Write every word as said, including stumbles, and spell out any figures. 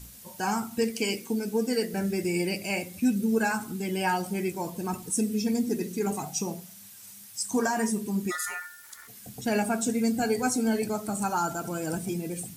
perché, come potete ben vedere, è più dura delle altre ricotte, ma semplicemente perché io la faccio scolare sotto un peso, cioè la faccio diventare quasi una ricotta salata poi alla fine, per